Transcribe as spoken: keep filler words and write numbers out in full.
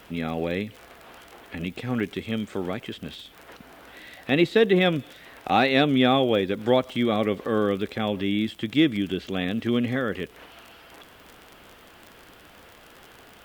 Yahweh, and he counted to him for righteousness. And he said to him, I am Yahweh that brought you out of Ur of the Chaldees to give you this land to inherit it.